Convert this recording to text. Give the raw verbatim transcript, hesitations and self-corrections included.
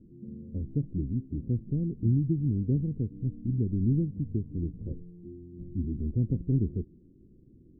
Un cercle vicieux s'installe et nous devenons davantage sensibles à de nouvelles situations de stress. Il est donc important de s'être